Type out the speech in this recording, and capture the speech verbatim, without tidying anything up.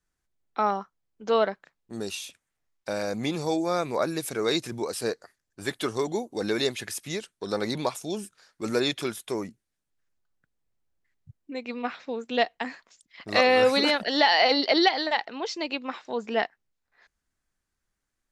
اه، دورك. ماشي. آه مين هو مؤلف رواية البؤساء؟ فيكتور هوجو ولا ويليام شكسبير ولا نجيب محفوظ ولا ليو تولستوي؟ نجيب محفوظ، لا. لا. آه ويليام، لا لا لا، مش نجيب محفوظ، لا.